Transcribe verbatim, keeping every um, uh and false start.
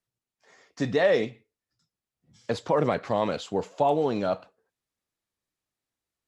Today, as part of my promise, we're following up